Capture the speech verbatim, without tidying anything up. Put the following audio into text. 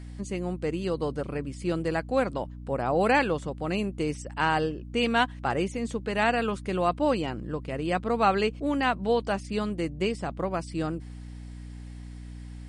en un periodo de revisión del acuerdo. Por ahora, los oponentes al tema parecen superar a los que lo apoyan, lo que haría probable una votación de desaprobación.